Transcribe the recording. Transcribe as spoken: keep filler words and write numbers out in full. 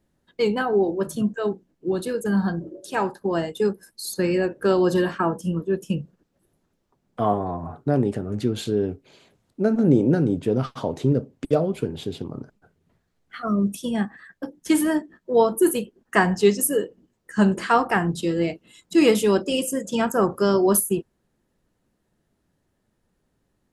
诶，那我我听歌我就真的很跳脱，诶，就谁的歌我觉得好听我就听。哦，那你可能就是，那那你那你觉得好听的标准是什么呢？好听啊！呃其实我自己感觉就是很靠感觉的耶。就也许我第一次听到这首歌，我喜